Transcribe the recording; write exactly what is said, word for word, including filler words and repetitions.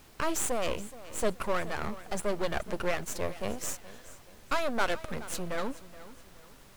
"I say," said Coronel, as they went up the grand staircase, "I am not a prince, you know."